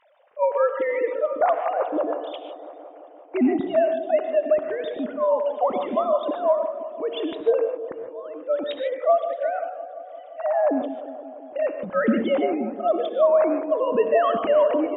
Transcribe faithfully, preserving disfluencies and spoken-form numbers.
Overcurrent of about five minutes. In this test, I set my cruise control to twenty miles an hour, which is the line going straight across the ground. And at the very beginning, I was going a little bit downhill.